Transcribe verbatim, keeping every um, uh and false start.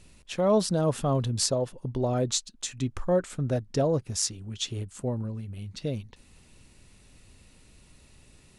Charles now found himself obliged to depart from that delicacy which he had formerly maintained.